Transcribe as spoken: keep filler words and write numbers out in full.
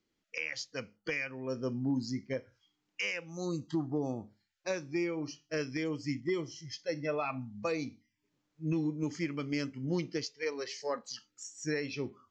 esta pérola da música é muito bom. Adeus, adeus e Deus os tenha lá bem no, no firmamento, muitas estrelas fortes que sejam